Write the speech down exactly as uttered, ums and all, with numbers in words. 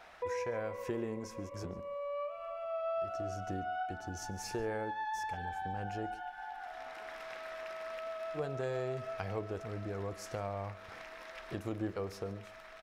To share feelings with them. It is deep, it is sincere, it's kind of magic. One day, I hope that I will be a rock star. It would be awesome.